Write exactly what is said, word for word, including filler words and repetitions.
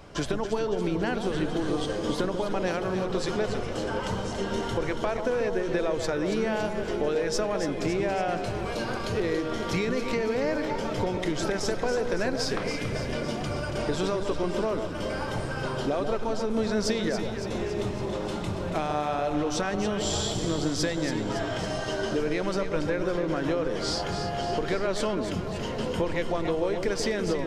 Si usted no puede dominar sus impulsos, usted no puede manejar una motocicleta. Porque parte de, de, de la osadía o de esa valentía eh, tiene que ver con que usted sepa detenerse. Eso es autocontrol. La otra cosa es muy sencilla. Ah, los años nos enseñan. Deberíamos aprender de los mayores. ¿Por qué razón? Porque cuando voy creciendo